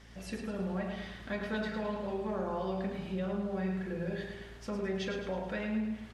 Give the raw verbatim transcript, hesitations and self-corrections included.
Super mooi. En ik vind gewoon overal ook een heel mooie kleur. Zo'n beetje popping.